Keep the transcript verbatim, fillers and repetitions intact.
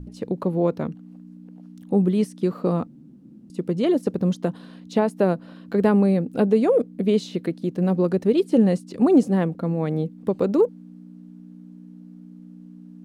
у кого-то, у близких поделятся, потому что часто, когда мы отдаем вещи какие-то на благотворительность, мы не знаем, кому они попадут.